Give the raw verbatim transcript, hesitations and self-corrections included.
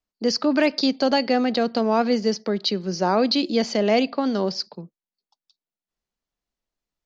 Descubra aqui toda a gama de automóveis desportivos Audi e acelere conosco!